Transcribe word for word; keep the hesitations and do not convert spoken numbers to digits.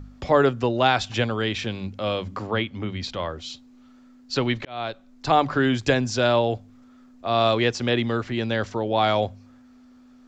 part of the last generation of great movie stars. So we've got Tom Cruise, Denzel. Uh, we had some Eddie Murphy in there for a while.